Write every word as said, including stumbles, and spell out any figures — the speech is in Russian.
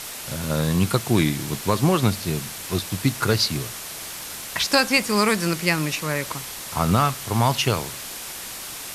э, никакой вот возможности поступить красиво. Что ответила Родина пьяному человеку? Она промолчала.